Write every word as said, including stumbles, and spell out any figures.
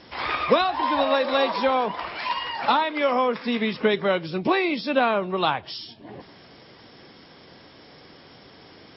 Welcome to the Late Late Show. I'm your host, T V's Craig Ferguson. Please sit down, relax.